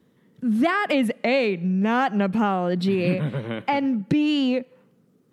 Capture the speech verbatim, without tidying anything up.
that is A, not an apology, and B,